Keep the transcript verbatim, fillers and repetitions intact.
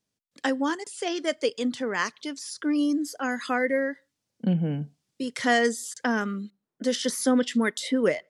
I want to say that the interactive screens are harder mm-hmm. because um, there's just so much more to it.